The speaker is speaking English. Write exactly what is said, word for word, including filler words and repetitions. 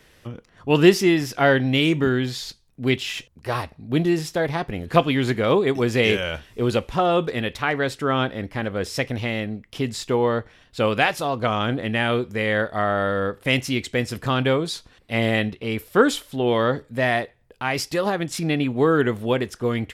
Well, this is our neighbors, which, God, when did this start happening? A couple years ago. It was a yeah. it was a pub and a Thai restaurant and kind of a secondhand kids store. So that's all gone. And now there are fancy, expensive condos and a first floor that I still haven't seen any word of what it's going to